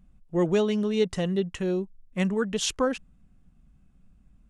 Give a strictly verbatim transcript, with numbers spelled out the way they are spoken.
were willingly attended to and were dispersed